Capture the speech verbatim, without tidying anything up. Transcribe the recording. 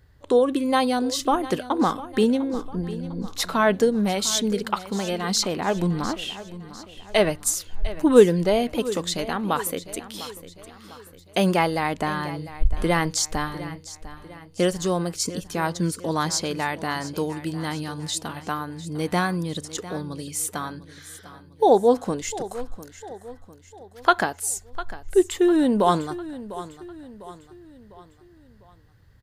Doğru bilinen yanlış vardır ama benim, benim çıkardığım ve şimdilik aklıma gelen şeyler bunlar. Evet, bu bölümde pek çok şeyden bahsettik. Engellerden, dirençten, yaratıcı olmak için ihtiyacımız olan şeylerden, doğru bilinen yanlışlardan, neden yaratıcı olmalıyızdan bol bol konuştuk. Fakat bütün bu anlat